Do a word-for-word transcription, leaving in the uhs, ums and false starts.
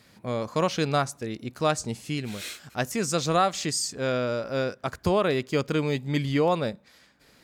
хороший настрій і класні фільми. А ці зажравшись е, е, актори, які отримують мільйони,